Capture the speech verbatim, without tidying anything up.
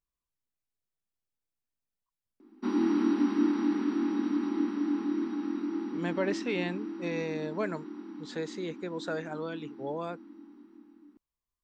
Me parece bien. Eh, bueno, no sé si es que vos sabes algo de Lisboa.